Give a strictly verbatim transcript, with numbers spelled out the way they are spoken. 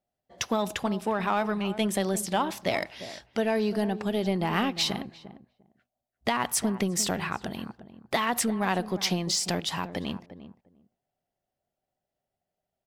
twelve, twenty-four, however many things I listed off there. But are you going to put it into action? That's when things start happening. That's when radical change starts happening.